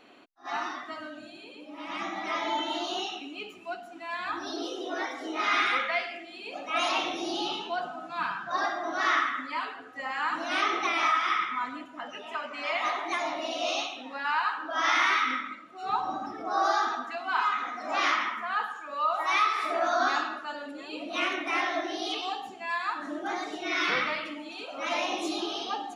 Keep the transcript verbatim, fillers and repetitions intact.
Antoni, Bini Timothyna, Odaiki, Pot bunga, Nyam da, Mani Paluk Jaude, Wa, Nukutko, Manjawa, Sastro, Nyam Antoni, Timothyna, Odaiki,